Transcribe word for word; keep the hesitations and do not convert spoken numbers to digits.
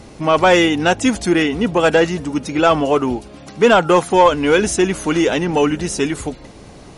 kumaba ye Natif Touré ni Bagadaji dugutigila mɔgɔ do bena dɔ fɔ Noël seli foli ani Maulidi seli fo